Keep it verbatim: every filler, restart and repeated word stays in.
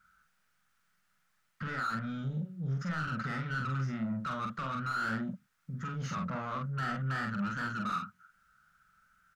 对呀、啊，你你这样便宜的东西，你到到那就一小包卖卖什么三四把？